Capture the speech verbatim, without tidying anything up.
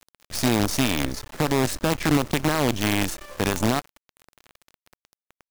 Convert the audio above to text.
C N Cs cover a spectrum of technologies that is not